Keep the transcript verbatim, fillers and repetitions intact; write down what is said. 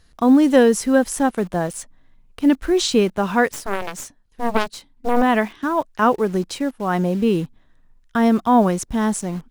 Only those who have suffered thus can appreciate the heart soreness through which, no matter how outwardly cheerful I may be, I am always passing.